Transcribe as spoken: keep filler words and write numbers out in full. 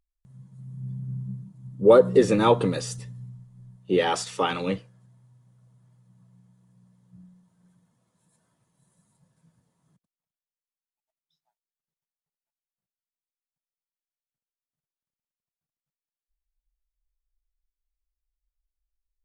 "What is an alchemist?" he asked finally.